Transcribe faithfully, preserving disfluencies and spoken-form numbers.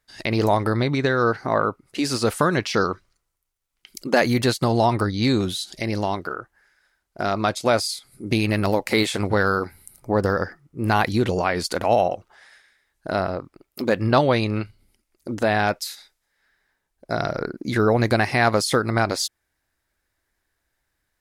any longer. Maybe there are pieces of furniture that you just no longer use any longer, uh, much less being in a location where where they're not utilized at all. Uh, but knowing that uh, you're only going to have a certain amount of